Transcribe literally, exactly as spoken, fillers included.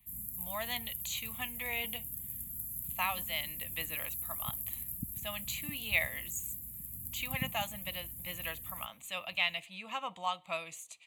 more than two hundred thousand visitors per month. So in two years, two hundred thousand visitors per month. So again, if you have a blog post